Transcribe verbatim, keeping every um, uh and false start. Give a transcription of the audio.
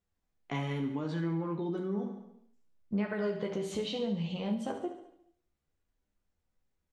And was there number one golden rule? Never leave the decision in the hands of the